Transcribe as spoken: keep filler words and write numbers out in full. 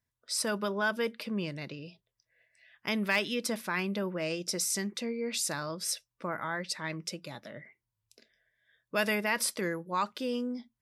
So, beloved community, I invite you to find a way to center yourselves for our time together. Whether that's through walking,